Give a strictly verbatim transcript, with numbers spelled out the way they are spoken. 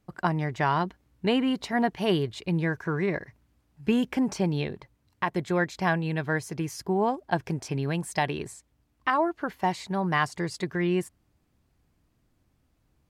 on your job, maybe turn a page in your career. Be continued at the Georgetown University School of Continuing Studies. Our professional master's degrees